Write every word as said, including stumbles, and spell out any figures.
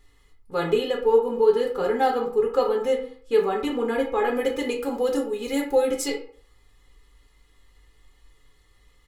வண்டியில போகும்போது கருநாகம் குறுக்க வந்து என் வண்டி முன்னாடி படம் எடுத்து நிக்கும் போது உயிரே போயிடுச்சு.